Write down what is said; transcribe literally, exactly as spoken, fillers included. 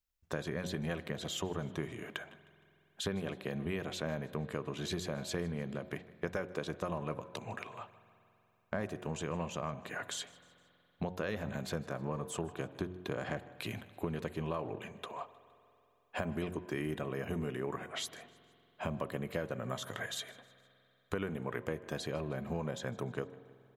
Taisi ensin jälkeensä suuren tyhjyyden. Sen jälkeen vieras ääni tunkeutuisi sisään seinien läpi ja täyttäisi talon levottomuudella. Äiti tunsi olonsa ankeaksi, mutta eihän hän sentään voinut sulkea tyttöä häkkiin kuin jotakin laululintua. Hän vilkutti Iidalle ja hymyili urheasti. Hän pakeni käytännön askareisiin. Pölynimuri peittäisi alleen huoneeseen tunkeut...